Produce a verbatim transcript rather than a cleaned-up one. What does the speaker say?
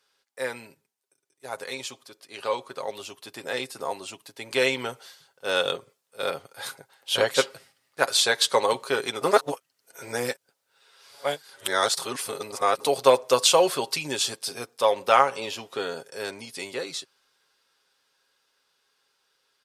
En ja, de een zoekt het in roken, de ander zoekt het in eten, de ander zoekt het in gamen. Uh, uh, seks? Uh, ja, seks kan ook uh, inderdaad... Nee. Ja, is het goed. Nou, toch dat, dat zoveel tieners het, het dan daarin zoeken en niet in Jezus.